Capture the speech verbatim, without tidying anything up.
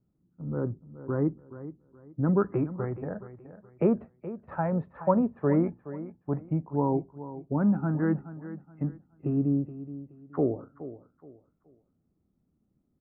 right, number eight right there. Eight, eight times twenty-three would equal one hundred eighty-four.